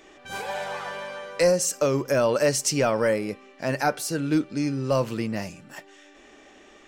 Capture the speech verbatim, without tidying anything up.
S O L S T R A, an absolutely lovely name.